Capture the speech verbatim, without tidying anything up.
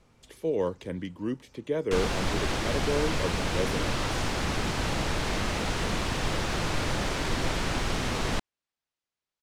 Four can be grouped together under the category of resonance.